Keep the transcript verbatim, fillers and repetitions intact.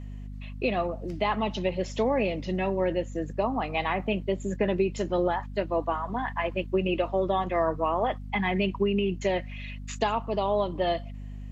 you know, that much of a historian to know where this is going. And I think this is going to be to the left of Obama. I think we need to hold on to our wallet. And I think we need to stop with all of the